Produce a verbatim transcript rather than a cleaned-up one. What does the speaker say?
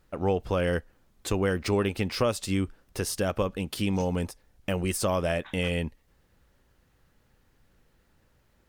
role player to where Jordan can trust you to step up in key moments. And we saw that in